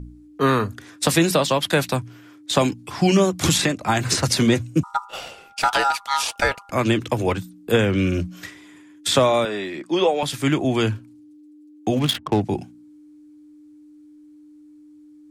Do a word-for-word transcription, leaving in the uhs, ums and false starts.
Mm. Så findes der også opskrifter, som hundrede procent egner sig til mænd. Og nemt og hurtigt. Øhm, så øh, udover selvfølgelig Ove, Oves kogebog,